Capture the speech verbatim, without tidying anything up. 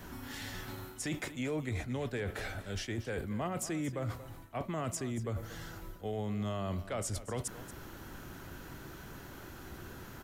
Cik ilgi notiek šī mācība, apmācība un kāds tas process?